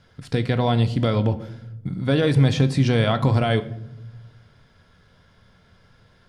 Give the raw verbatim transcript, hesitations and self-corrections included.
v tej Caroline chýbajú, lebo vedeli sme všetci, že ako hrajú.